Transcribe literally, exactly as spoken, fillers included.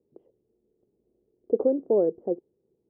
The Quinn Forbes has